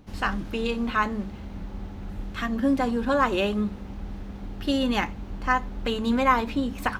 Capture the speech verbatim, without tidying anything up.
สามปีเองทันทันเพิ่งจะอายุเท่าไหร่เองพี่เนี่ยถ้าปีนี้ไม่ได้พี่อีกสาม